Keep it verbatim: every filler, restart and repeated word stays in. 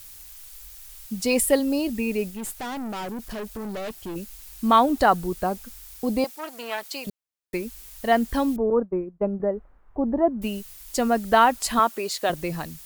ਜੈਸਲਮੇਰ ਦੇ ਰੇਗਿਸਤਾਨ ਮਾਰੂਥਲ ਤੋਂ ਲੈ ਕੇ ਮਾਊਂਟ ਆਬੂ ਤੱਕ, ਉਦੈਪੁਰ ਦੀਆਂ ਝੀਲਾਂ ਅਤੇ ਰਣਥੰਭੌਰ ਦੇ ਜੰਗਲ ਕੁਦਰਤ ਦੀ ਚਮਕਦਾਰ ਛਾਂ ਪੇਸ਼ ਕਰਦੇ ਹਨ।